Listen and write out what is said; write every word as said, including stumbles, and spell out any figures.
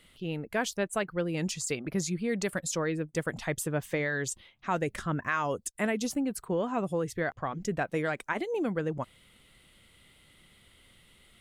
Gosh, that's like really interesting because you hear different stories of different types of affairs, how they come out. And I just think it's cool how the Holy Spirit prompted that, that you're like, I didn't even really want